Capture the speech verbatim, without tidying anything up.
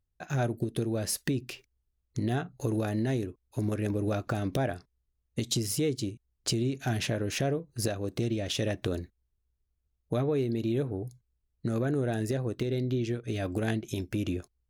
aha ruguuto rwa Speke na orwa Nile omu rurembo rwa Kampala. Ekiziki eki kiri aha nsharosharo za hoteri ya Sheraton. Waaba oyemerireho nooba nooranzya hoteri endiijo eya Grand Imperial.